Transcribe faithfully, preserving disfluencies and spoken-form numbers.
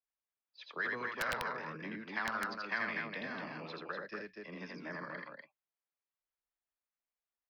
Scraper Tower in New Towns County down was erected in his memory.